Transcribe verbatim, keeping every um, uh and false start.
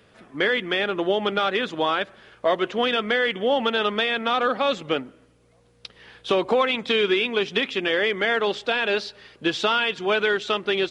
married man and a woman not his wife, or between a married woman and a man not her husband. So according to the English dictionary, marital status decides whether something is